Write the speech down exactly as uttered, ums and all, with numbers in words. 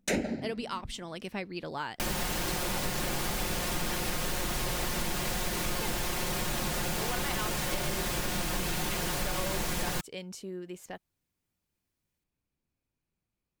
It'll be optional, like if I read a lot. What am I out is so sucked into these special